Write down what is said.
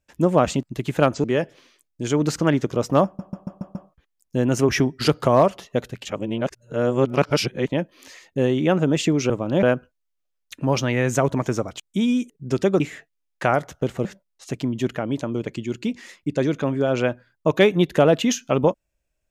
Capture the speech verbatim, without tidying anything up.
No właśnie, taki Francuz, że udoskonali to krosno. Nazywał się Jacquard, jak taki czarny nie? I on wymyślił, że można je zautomatyzować. I do tego ich kart z takimi dziurkami, tam były takie dziurki i ta dziurka mówiła, że ok, nitka lecisz, albo